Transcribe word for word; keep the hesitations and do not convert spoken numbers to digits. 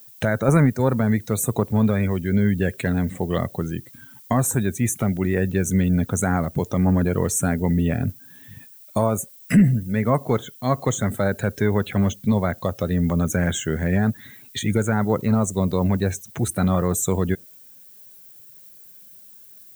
Tehát az, amit Orbán Viktor szokott mondani, hogy ő nőügyekkel nem foglalkozik, az, hogy az isztambuli egyezménynek az állapota ma Magyarországon milyen, az még akkor, akkor sem felthető, hogyha most Novák Katalin van az első helyen, és igazából én azt gondolom, hogy ez pusztán arról szól, hogy